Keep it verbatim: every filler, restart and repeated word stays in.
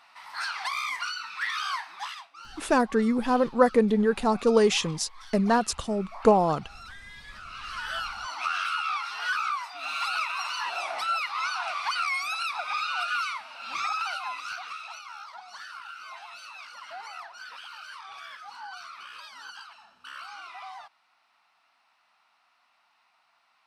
A factor you haven't reckoned in your calculations, and that's called God.